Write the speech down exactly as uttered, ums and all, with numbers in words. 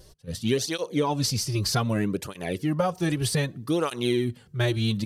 test. You're still, you're obviously sitting somewhere in between that. If you're above thirty percent, good on you. Maybe you